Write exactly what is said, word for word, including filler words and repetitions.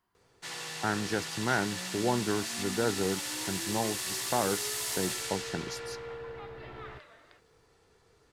I'm just a man who wanders the desert and knows the stars, said alchemists.